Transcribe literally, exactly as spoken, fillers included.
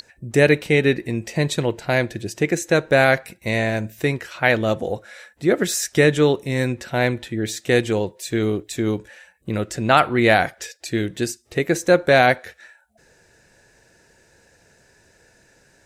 dedicated, intentional time to just take a step back and think high level. Do you ever schedule in time to your schedule to, to, you know, to not react, to just take a step back,